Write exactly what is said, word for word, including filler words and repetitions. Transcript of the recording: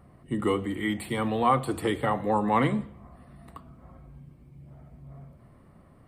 You go to the A T M a lot to take out more money.